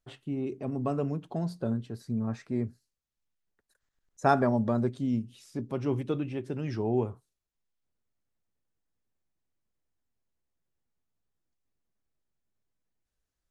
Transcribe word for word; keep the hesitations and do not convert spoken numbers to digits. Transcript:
acho que é uma banda muito constante, assim. Eu acho que, sabe, é uma banda que, que você pode ouvir todo dia que você não enjoa.